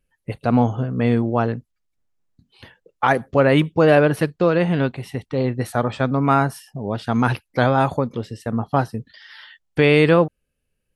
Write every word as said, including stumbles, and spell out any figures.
estamos medio igual. Hay- por ahí puede haber sectores en los que se esté desarrollando más o haya más trabajo, entonces sea más fácil. Pero